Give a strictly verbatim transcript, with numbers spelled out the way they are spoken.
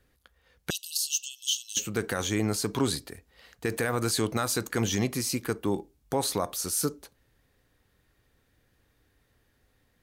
Петър също имаше нещо да каже и на съпрузите. Те трябва да се отнасят към жените си като по-слаб със съд.